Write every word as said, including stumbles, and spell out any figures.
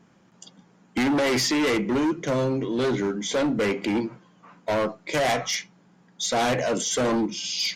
You may see a blue-tongued lizard sunbaking or catch sight of some